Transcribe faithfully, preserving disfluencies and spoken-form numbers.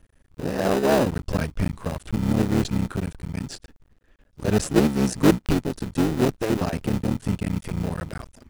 "Well, well," replied Pencroft, whom no reasoning could have convinced, "let us leave these good people to do what they like, and don't think anything more about them.